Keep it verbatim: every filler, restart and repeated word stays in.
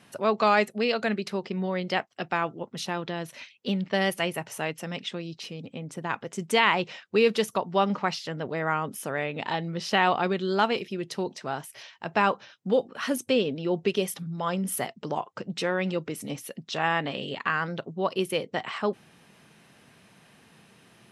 Well, guys, we are going to be talking more in depth about what Michelle does in Thursday's episode, so make sure you tune into that. But today, we have just got one question that we're answering. And Michelle, I would love it if you would talk to us about what has been your biggest mindset block during your business journey, and what is it that helped